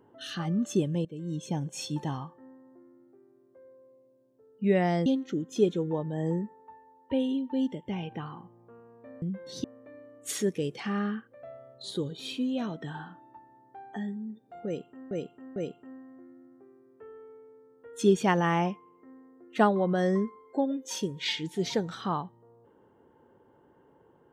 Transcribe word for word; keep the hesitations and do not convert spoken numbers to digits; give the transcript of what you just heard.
韩姐妹的意向祈祷。愿天主借着我们卑微的代祷，赐给他所需要的恩惠。接下来，让我们恭请十字圣号。